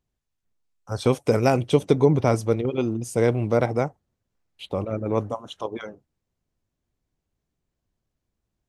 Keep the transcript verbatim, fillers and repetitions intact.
انا شفت، لا انت شفت الجون بتاع اسبانيول اللي لسه جايبه امبارح ده؟ مش طالع، لا الواد ده مش طبيعي.